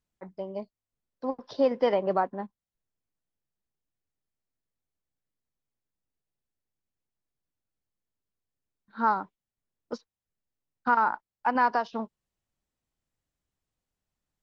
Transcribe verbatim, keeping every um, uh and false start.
काट देंगे तो वो खेलते रहेंगे बाद में। हाँ उस हाँ, अनाथ आश्रम।